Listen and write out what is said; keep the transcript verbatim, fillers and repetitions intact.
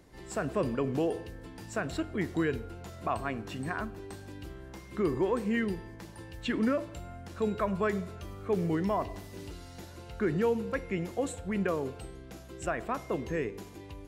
sản phẩm đồng bộ, sản xuất ủy quyền, bảo hành chính hãng. Cửa gỗ Hue, chịu nước, không cong vênh, không mối mọt. Cửa nhôm vách kính Ost Window, giải pháp tổng thể,